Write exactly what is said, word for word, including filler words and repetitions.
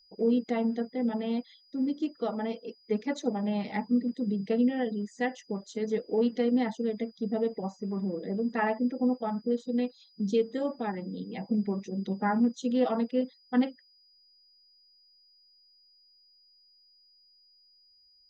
ওই টাইমটাতে মানে তুমি কি ক- মানে এ- দেখেছো মানে এখন কিন্তু বিজ্ঞানীরা রিসার্চ করছে যে ওই টাইমে আসলে এটা কিভাবে পসিবল হলো, এবং তারা কিন্তু কোনো কনক্লুশনে যেতেও পারেনি এখন পর্যন্ত। কারণ হচ্ছে গিয়ে অনেকে অনেক